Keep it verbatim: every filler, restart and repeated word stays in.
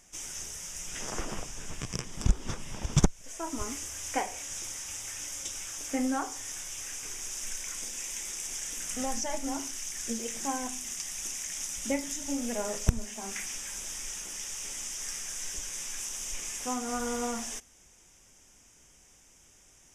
Pessoal, mano, kijk. Ik ben nat. En dan sta ik nat. Dus ik ga dertig seconden eronder staan. Van uh,